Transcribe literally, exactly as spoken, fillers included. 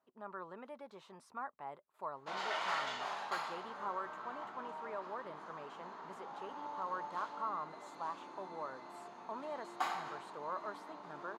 Number limited edition smart bed for a limited time. For J D Power twenty twenty-three award information, visit j d power dot com slash awards. Only at a Sleep Number store or Sleep Number